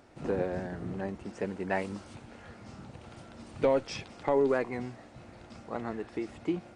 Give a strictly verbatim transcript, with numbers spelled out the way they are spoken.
The nineteen seventy-nine Dodge Power Wagon one hundred fifty.